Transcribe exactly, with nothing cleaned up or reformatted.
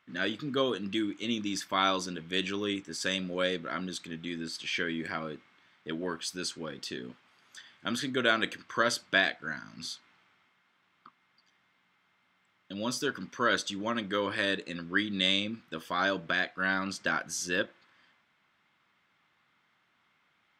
Now you can go and do any of these files individually the same way, but I'm just going to do this to show you how it, it works this way too. I'm just going to go down to compress backgrounds. And once they're compressed, you want to go ahead and rename the file backgrounds.zip.